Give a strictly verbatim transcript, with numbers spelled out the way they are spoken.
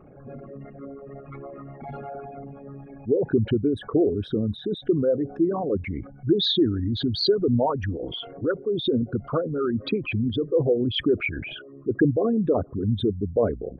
Welcome to this course on Systematic Theology. This series of seven modules represent the primary teachings of the Holy Scriptures, the combined doctrines of the Bible,